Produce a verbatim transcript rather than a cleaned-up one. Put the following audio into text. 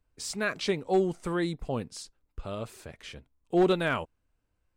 Snatching all three points. Perfection. Order now.